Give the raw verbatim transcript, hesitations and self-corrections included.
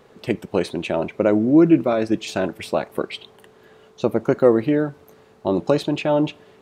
take the placement challenge, but I would advise that you sign up for Slack first. So if I click over here on the placement challenge,